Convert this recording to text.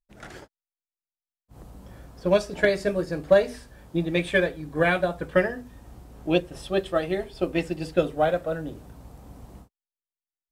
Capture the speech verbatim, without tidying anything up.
So once the tray assembly is in place, you need to make sure that you ground out the printer with the switch right here, so it basically just goes right up underneath.